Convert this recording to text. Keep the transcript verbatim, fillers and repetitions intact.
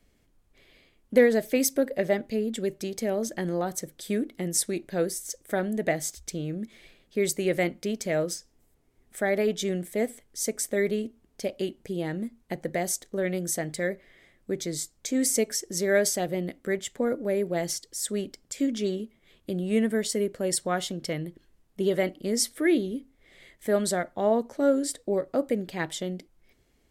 There is a Facebook event page with details and lots of cute and sweet posts from the BEST team. Here's the event details. Friday, June fifth, six thirty to eight p.m. at the BEST Learning Center, which is two six zero seven Bridgeport Way West, Suite two G in University Place, Washington. The event is free. Films are all closed or open captioned.